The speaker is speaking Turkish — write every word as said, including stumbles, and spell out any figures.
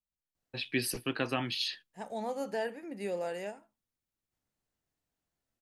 bir sıfır kazanmış. Ha, ona da derbi mi diyorlar ya?